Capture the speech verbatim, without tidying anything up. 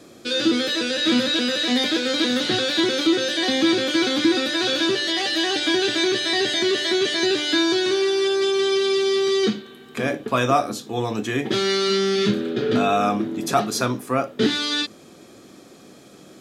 Okay, play that, it's all on the G. Um, you tap the seventh fret.